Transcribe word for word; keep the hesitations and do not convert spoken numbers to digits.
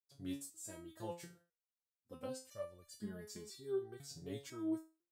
meets Sami culture. The best travel experiences here mix nature with